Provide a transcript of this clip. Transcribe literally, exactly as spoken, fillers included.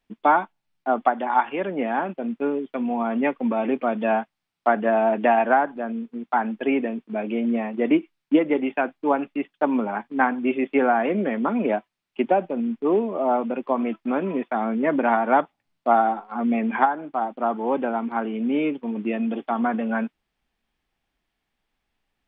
Tanpa eh, pada akhirnya tentu semuanya kembali pada pada darat dan infanteri dan sebagainya. Jadi dia jadi satuan sistem lah. Nah di sisi lain memang ya kita tentu uh, berkomitmen misalnya berharap Pak Menhan, Pak Prabowo dalam hal ini kemudian bersama dengan